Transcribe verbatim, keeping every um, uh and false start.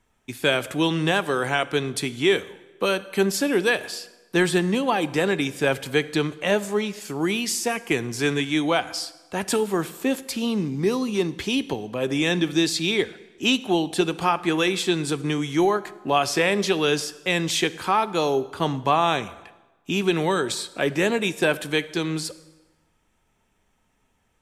Theft will never happen to you. But consider this. There's a new identity theft victim every three seconds in the U S. That's over fifteen million people by the end of this year, equal to the populations of New York, Los Angeles, and Chicago combined. Even worse, identity theft victims